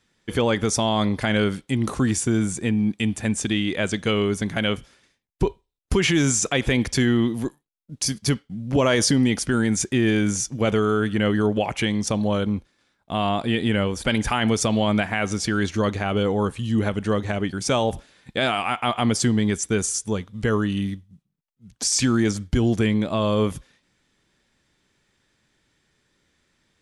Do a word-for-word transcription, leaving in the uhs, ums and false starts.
I feel like the song kind of increases in intensity as it goes and kind of pu- pushes, I think, to, to to what I assume the experience is, whether, you know, you're watching someone, uh, you, you know, spending time with someone that has a serious drug habit, or if you have a drug habit yourself. Yeah, I, I'm assuming it's this like very serious building of